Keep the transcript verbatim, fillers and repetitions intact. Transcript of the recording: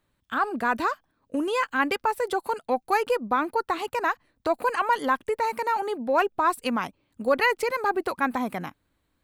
ᱟᱢ ᱜᱟᱫᱦᱟ ᱾ ᱩᱱᱤᱭᱟᱜ ᱟᱰᱮᱯᱟᱥᱮ ᱡᱚᱠᱷᱚᱱ ᱚᱠᱚᱭ ᱜᱮ ᱵᱟᱝ ᱠᱚ ᱛᱟᱦᱮᱸ ᱠᱟᱱᱟ ᱛᱚᱠᱷᱚᱱ ᱟᱢᱟᱜ ᱞᱟᱹᱠᱛᱤ ᱛᱟᱦᱮᱸ ᱠᱟᱱᱟ ᱩᱱᱤ ᱵᱚᱞ ᱯᱟᱥ ᱮᱢᱟᱭ ᱾ ᱜᱚᱰᱟ ᱨᱮ ᱪᱮᱫ ᱮᱢ ᱵᱷᱟᱹᱵᱤᱛᱚᱜ ᱠᱟᱱ ᱛᱟᱦᱮᱸ ᱠᱟᱱᱟ ?